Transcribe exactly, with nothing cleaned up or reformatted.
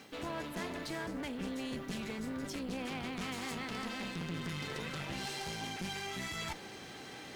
我在这美丽的人间。